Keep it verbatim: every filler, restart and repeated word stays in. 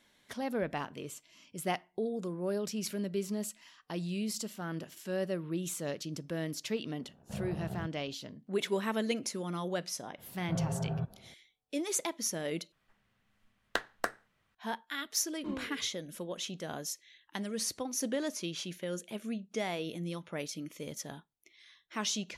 Clever about this is that all the royalties from the business are used to fund further research into burns treatment through her foundation, which we'll have a link to on our website. Fantastic. In this episode, her absolute passion for what she does and the responsibility she feels every day in the operating theatre. How she